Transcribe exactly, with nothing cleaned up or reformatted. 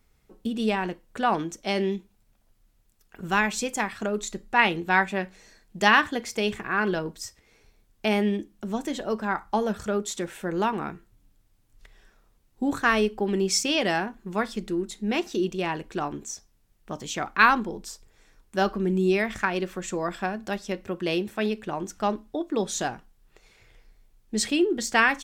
ideale klant? En waar zit haar grootste pijn? Waar ze dagelijks tegenaan loopt? En wat is ook haar allergrootste verlangen? Hoe ga je communiceren wat je doet met je ideale klant? Wat is jouw aanbod? Op welke manier ga je ervoor zorgen dat je het probleem van je klant kan oplossen? Misschien bestaat